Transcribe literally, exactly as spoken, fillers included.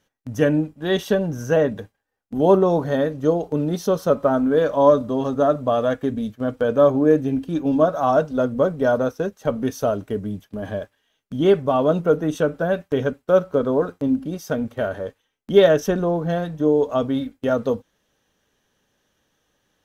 Generation Z वो लोग हैं जो उन्नीस सौ सत्तानवे और दो हज़ार बारह के बीच में पैदा हुए, जिनकी उम्र आज लगभग ग्यारह से छब्बीस साल के बीच में है। ये बावन प्रतिशत है, तिहत्तर करोड़ इनकी संख्या है। ये ऐसे लोग हैं जो अभी या तो